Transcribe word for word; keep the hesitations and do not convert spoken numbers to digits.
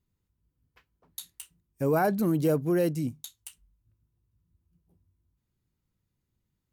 Ẹ̀wà dùn jẹ búrẹ́dì.